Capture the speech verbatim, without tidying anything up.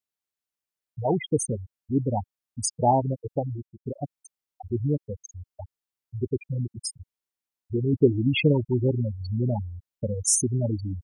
Naučte se vybrat ty správné okamžiky pro akci a vyhněte se zbytečnému úsilí. Věnujte zvýšenou pozornost změnám, které signalizují